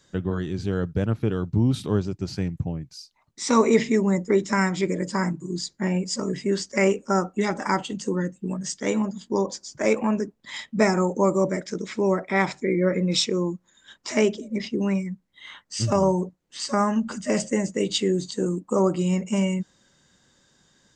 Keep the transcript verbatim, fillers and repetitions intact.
category, is there a benefit or boost, or is it the same points? So if you win three times, you get a time boost, right? So if you stay up, you have the option to whether you want to stay on the floor, stay on the battle, or go back to the floor after your initial taking if you win. So mm-hmm. some contestants, they choose to go again, and